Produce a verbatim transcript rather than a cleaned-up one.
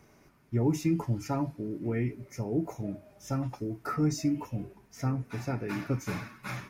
疣星孔珊瑚为轴孔珊瑚科星孔珊瑚下的一个种。